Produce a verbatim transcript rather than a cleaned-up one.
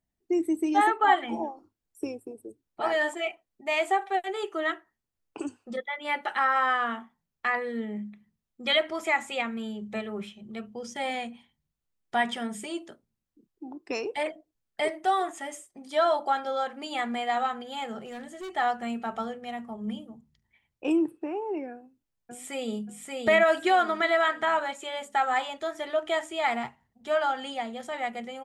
Sí, sí, sí, yo sé ¿Sabes cuál es? cuál es. Sí, sí, sí, Ok, claro. entonces, de esa película, yo tenía a, al, yo le puse así a mi peluche, le puse pachoncito. Ok. En- Entonces, yo cuando dormía me daba miedo y no necesitaba que mi papá durmiera conmigo. ¿En serio? Sí, pero yo no me levantaba a ver si él estaba ahí. Entonces, lo que hacía era, yo lo olía, yo sabía que él tenía